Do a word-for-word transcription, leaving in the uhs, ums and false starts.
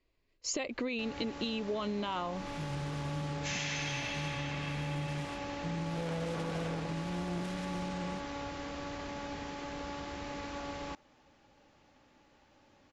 Set green in E one now.